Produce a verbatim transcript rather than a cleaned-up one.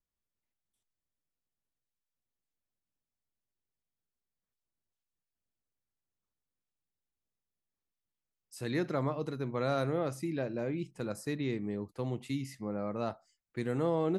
Salió otra, ma- otra temporada nueva, sí, la, la he visto, la serie, me gustó muchísimo, la verdad. Pero no, no